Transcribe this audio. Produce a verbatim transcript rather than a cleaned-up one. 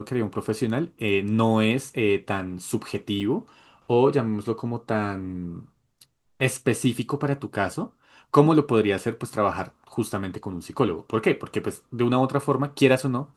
que haría un profesional eh, no es eh, tan subjetivo o llamémoslo como tan específico para tu caso, ¿cómo lo podría hacer? Pues trabajar justamente con un psicólogo. ¿Por qué? Porque pues de una u otra forma, quieras o no,